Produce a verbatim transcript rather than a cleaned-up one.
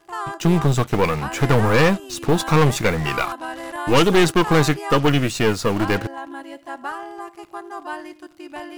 집중 분석해보는 최동호의 스포츠 칼럼 시간입니다. 월드 베이스볼 클래식 더블유비씨에서 우리 대표